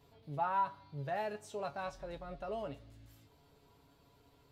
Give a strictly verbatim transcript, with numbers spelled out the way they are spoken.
va verso la tasca dei pantaloni.